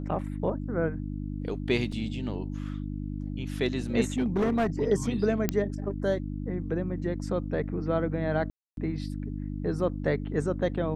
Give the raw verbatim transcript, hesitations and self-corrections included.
Tá forte, velho. Eu perdi de novo. Infelizmente. Esse emblema de, esse emblema de Exotec, emblema de Exotec, o usuário ganhará característica Exotec. Exotec é um